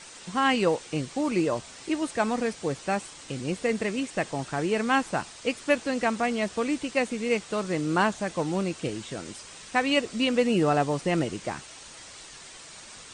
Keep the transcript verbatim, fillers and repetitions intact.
Ohio en julio y buscamos respuestas en esta entrevista con Javier Massa, experto en campañas políticas y director de Massa Communications. Javier, bienvenido a La Voz de América.